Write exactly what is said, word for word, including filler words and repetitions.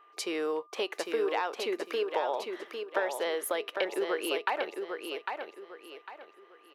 to take the to food out to the, the people out to the people versus like versus an Uber Eat. Like I don't Uber Eat. I don't Uber Eat. I don't Uber Eat.